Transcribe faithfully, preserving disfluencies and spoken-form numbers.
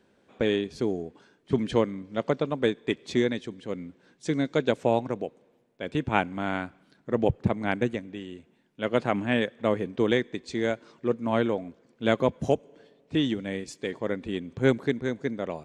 ไปสู่ชุมชนแล้วก็ต้องไปติดเชื้อในชุมชนซึ่งนั้นก็จะฟ้องระบบแต่ที่ผ่านมาระบบทำงานได้อย่างดีแล้วก็ทำให้เราเห็นตัวเลขติดเชื้อลดน้อยลงแล้วก็พบที่อยู่ในสเตจควอรันทีนเพิ่มขึ้นเพิ่มขึ้นตลอด